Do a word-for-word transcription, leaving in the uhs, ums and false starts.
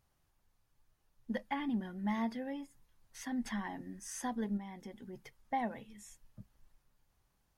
The animal matter is sometimes supplemented with berries.